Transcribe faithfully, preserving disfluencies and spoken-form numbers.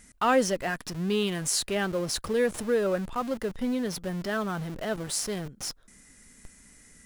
Isaac acted mean and scandalous clear through, and public opinion has been down on him ever since.